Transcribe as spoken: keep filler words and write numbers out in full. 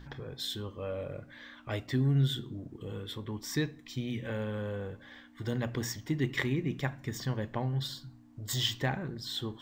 sur euh, iTunes ou euh, sur d'autres sites qui euh, vous donnent la possibilité de créer des cartes questions-réponses digitales sur